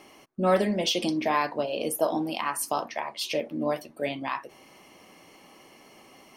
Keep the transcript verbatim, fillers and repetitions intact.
Northern Michigan Dragway is the only asphalt drag strip north of Grand Rapids.